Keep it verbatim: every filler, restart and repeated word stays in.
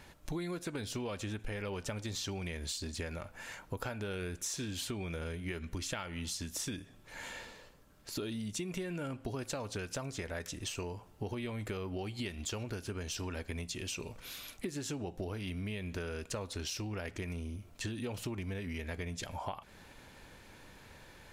不过因为这本书啊，其实陪了我将近十五年的时间啊，我看的次数呢远不下于十次，所以今天呢不会照着章节来解说，我会用一个我眼中的这本书来跟你解说，意思是我不会一面的照着书来跟你，就是用书里面的语言来跟你讲话。